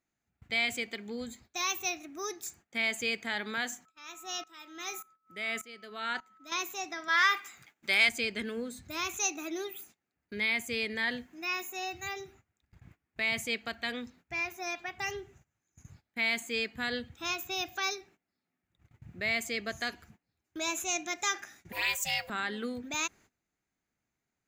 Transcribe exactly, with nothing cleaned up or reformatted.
त से तरबूज, त से तरबूज। थ से थर्मस, थ से थर्मस। द से दवात, द से दवात। ध से धनुष, ध से धनुष। न से नल, न से नल। प से पतंग, प से पतंग। फ से फल, फ से फल। ब से बतख, ब से बतख। भ से भालू।